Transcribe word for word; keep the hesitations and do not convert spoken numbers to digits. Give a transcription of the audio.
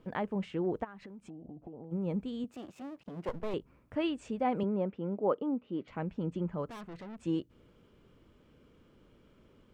iPhone 十五大升级以及明年第一季新品准备，可以期待明年苹果硬体产品镜头大幅升级。